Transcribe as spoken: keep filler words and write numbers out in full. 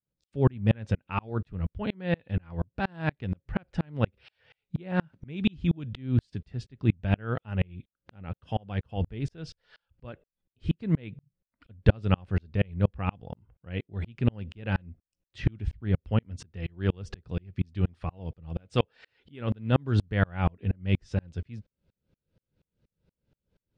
forty minutes, an hour to an appointment, an hour back, and the prep time, like, yeah, maybe he would do statistically better on a on a call-by-call basis, but he can make a dozen offers a day, no problem, right? Where he can only get on two to three appointments a day, realistically, if he's doing follow-up and all that. So, you know, the numbers bear out, and it makes sense. If he's